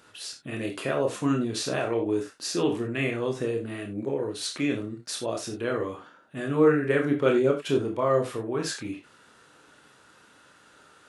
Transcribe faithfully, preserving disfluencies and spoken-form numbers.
and a California saddle with silver nails and Angora skin suasadero, and ordered everybody up to the bar for whiskey.